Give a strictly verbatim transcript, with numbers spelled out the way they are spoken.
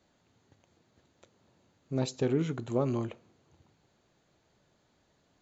настя рыжик два ноль